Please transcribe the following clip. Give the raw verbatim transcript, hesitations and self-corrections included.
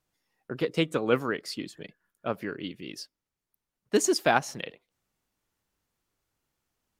or get take delivery, excuse me, of your E Vs. This is fascinating.